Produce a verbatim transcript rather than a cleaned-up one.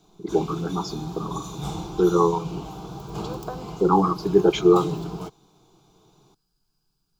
y comprender más en el trabajo. Pero, pero bueno, sé que te ayudaron.